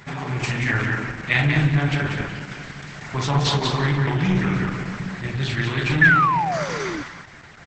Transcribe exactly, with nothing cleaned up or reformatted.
Ginger and inventor, was also a great believer in his religion